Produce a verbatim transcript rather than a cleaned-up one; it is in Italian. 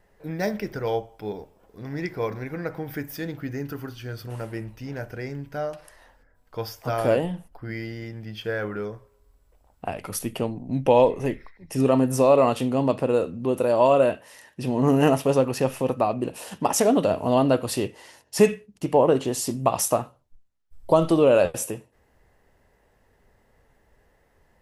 Neanche troppo, non mi ricordo, mi ricordo una confezione in cui dentro forse ce ne sono una ventina, trenta, Ok. costa quindici euro. Eh, costicchia un, un po', sì, ti dura mezz'ora, una chewing per due o tre ore, diciamo, non è una spesa così affordabile. Ma secondo te, una domanda così, se tipo ora dicessi basta, quanto dureresti?